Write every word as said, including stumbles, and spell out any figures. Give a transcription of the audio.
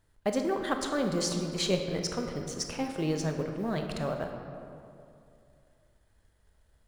I did not have time to study the ship and its contents as carefully as I would have liked, however.